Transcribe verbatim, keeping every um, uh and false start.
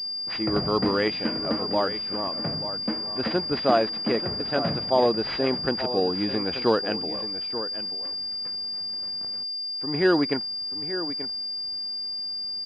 The reverberation of a large drum. The synthesized kick attempts to follow the same principle using the short envelope. From here we can from here we can